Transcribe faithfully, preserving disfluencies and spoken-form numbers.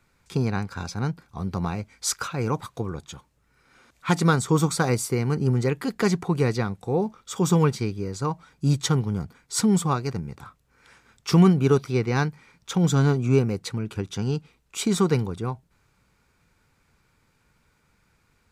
스킨이라는 가사는 언더마의 스카이로 바꿔 불렀죠. 하지만 소속사 에스엠은 이 문제를 끝까지 포기하지 않고 소송을 제기해서 이천구 년 승소하게 됩니다. 주문 미로틱에 대한 청소년 유해 매체물 결정이 취소된 거죠.